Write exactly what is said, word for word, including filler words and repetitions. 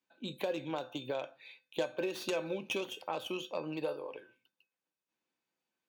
y carismática que aprecia mucho a sus admiradores.